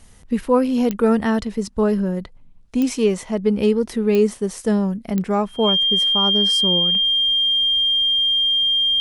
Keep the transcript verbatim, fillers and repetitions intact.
Before he had grown out of his boyhood, Theseus had been able to raise the stone and draw forth his father's sword.